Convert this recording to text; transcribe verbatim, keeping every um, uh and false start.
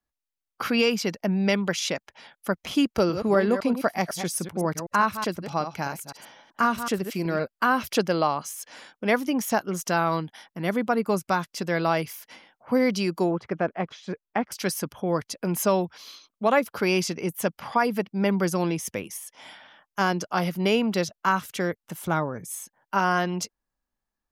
created a membership for people who are looking for extra support after the podcast, after the funeral, after the loss, when everything settles down and everybody goes back to their life. Where do you go to get that extra extra support? And so what I've created, it's a private members only space, and I have named it After the Flowers. And